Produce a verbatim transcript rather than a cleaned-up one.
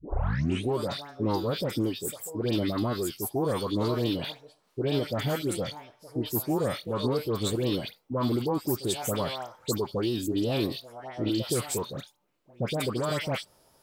Негода, новая отметить время намаза и сухура в одно время. Время тахаджуда и сухура в одно и то же время. Вам в любом случае вставать, чтобы поесть бирьяни или еще что-то. Хотя бы два рака